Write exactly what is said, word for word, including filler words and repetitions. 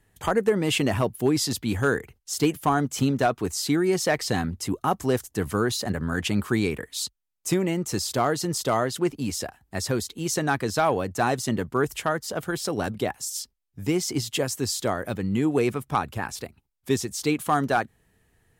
Part of their mission to help voices be heard, State Farm teamed up with SiriusXM to uplift diverse and emerging creators. Tune in to Stars and Stars with Issa, as host Issa Nakazawa dives into birth charts of her celeb guests. This is just the start of a new wave of podcasting. Visit State Farm dot com.